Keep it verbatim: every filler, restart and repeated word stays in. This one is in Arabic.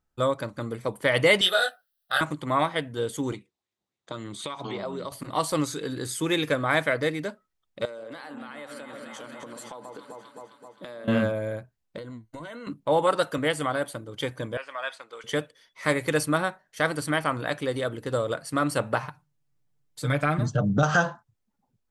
لا هو كان كان بالحب في اعدادي بقى. انا كنت مع واحد سوري، كان صاحبي قوي، امم. اصلا اصلا الس- السوري اللي كان معايا في اعدادي ده آه، نقل معايا في ثانوي عشان احنا كنا اصحاب كده. امم. آه، المهم هو برضك كان بيعزم عليا بسندوتشات، كان بيعزم عليا بسندوتشات حاجه كده اسمها، مش عارف انت سمعت عن الاكله دي قبل كده ولا لا، اسمها مسبحه. سمعت عنها؟ مسبحة؟